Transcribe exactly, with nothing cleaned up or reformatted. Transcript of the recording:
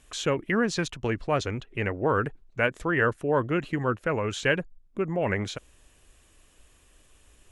So irresistibly pleasant, in a word, that three or four good-humored fellows said, "Good morning, sir."